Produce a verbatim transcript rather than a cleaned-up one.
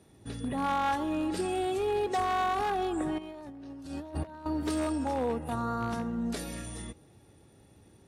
Đại bi đại nguyện Như Lang Vương Bồ Tát